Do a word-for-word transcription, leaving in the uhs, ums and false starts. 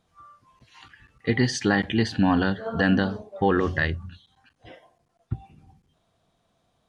It is slightly smaller than the holotype.